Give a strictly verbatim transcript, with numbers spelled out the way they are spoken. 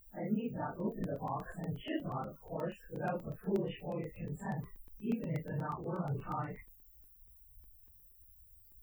Anita opened the box and should not, of course, without the foolish boy's consent, even if the knot were untied.